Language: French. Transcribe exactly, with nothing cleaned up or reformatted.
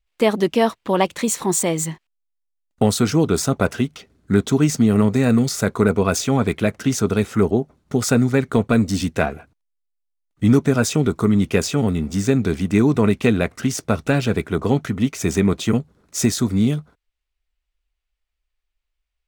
terre de cœur pour l'actrice française. En ce jour de Saint-Patrick, le tourisme irlandais annonce sa collaboration avec l'actrice Audrey Fleurot pour sa nouvelle campagne digitale. Une opération de communication en une dizaine de vidéos dans lesquelles l'actrice partage avec le grand public ses émotions, ses souvenirs,